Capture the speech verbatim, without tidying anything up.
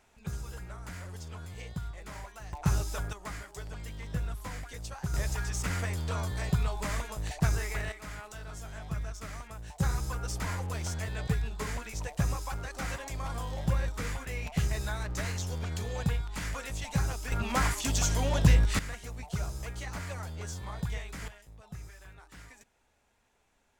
Original hit and all that. I hooked up the rhyme and rhythm to get in the funky track. As you see, Paint Dog ain't no rumor. Have to get a little something, but that's a hummer. Time for the small waist and the big booties. They come up out that closet to meet my homeboy Rudy. And nowadays we'll be doing it. But if you got a big mouth, you just ruined it. Now here we go. And Calgon, it's my game plan.